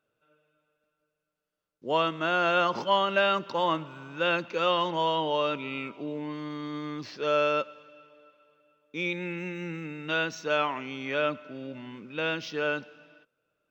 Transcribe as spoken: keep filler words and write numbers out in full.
وما خلق الذكر والأنثى إن سعيكم لشتى